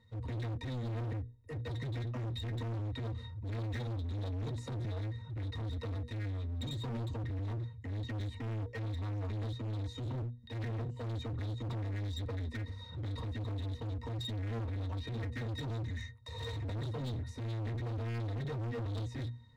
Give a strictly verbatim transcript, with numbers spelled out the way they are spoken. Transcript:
opinion parce que tu es un pied dans le moteur de l'endurance de la mode s'intérêt, le transit arrêté deux cents mètres plus loin, une équipe de suivre et notamment les nationales se sont également formés sur place, tout comme la municipalité. Le trafic en direction de Poitiers-Mur et la Rochelle a été interrompu. La Gastronomie s'est déclarée la méga routière avancée